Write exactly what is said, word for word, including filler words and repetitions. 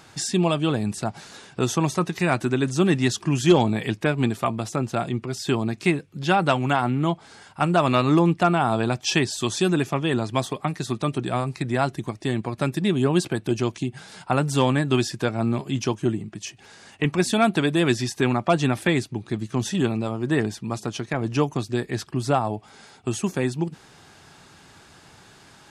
la violenza. Eh, sono state create delle zone di esclusione, e il termine fa abbastanza impressione, che già da un anno andavano ad allontanare l'accesso sia delle favelas ma so, anche soltanto di, anche di altri quartieri importanti di Rio rispetto ai giochi, alla zona dove si terranno i giochi olimpici. È impressionante vedere, esiste una pagina Facebook che vi consiglio di andare a vedere, basta cercare Jocos de Exclusão su Facebook.